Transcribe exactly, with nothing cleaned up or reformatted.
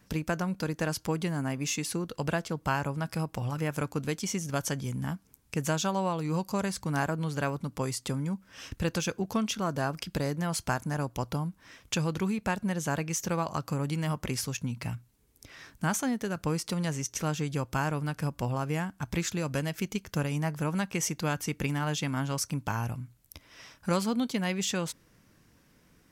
Prípadom, ktorý teraz pôjde na Najvyšší súd, obrátil pár rovnakého pohlavia v roku dvetisícdvadsaťjeden, keď zažaloval Juhokórejskú národnú zdravotnú poisťovňu, pretože ukončila dávky pre jedného z partnerov potom, čo ho druhý partner zaregistroval ako rodinného príslušníka. Následne teda poisťovňa zistila, že ide o pár rovnakého pohlavia a prišli o benefity, ktoré inak v rovnakej situácii prináležia manželským párom. Rozhodnutie Najvyššieho